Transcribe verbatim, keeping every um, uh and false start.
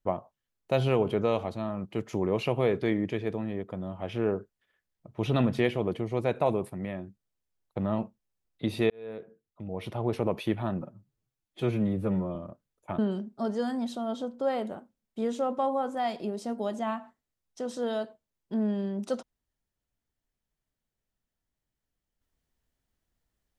吧？但是我觉得好像就主流社会对于这些东西可能还是不是那么接受的，就是说在道德层面，可能一些模式它会受到批判的，就是你怎么看？嗯，我觉得你说的是对的。比如说，包括在有些国家，就是嗯，就